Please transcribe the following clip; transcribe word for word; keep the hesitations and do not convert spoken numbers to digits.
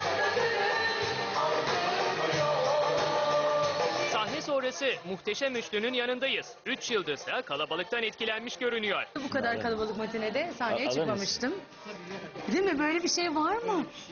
Sahne sonrası muhteşem üçlünün yanındayız. Üç yıldız da kalabalıktan etkilenmiş görünüyor. Bu kadar kalabalık matinede sahneye çıkmamıştım. Değil mi? Böyle bir şey var mı?